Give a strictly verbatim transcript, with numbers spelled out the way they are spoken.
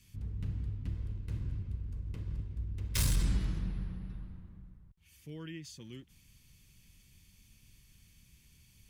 forty, salute.